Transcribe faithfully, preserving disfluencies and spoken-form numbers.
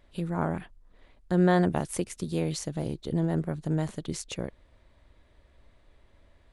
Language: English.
Hirara, a man about sixty years of age and a member of the Methodist Church.